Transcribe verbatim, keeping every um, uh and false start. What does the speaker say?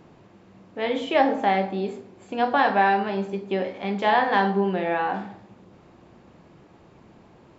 Registry of Societies Singapore Environment Institute and Jalan Labu Merah